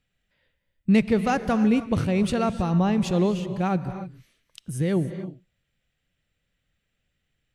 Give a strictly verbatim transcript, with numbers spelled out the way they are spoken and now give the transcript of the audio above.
נקבה תמליט בחיים שלה פעמיים שלוש גג. זהו.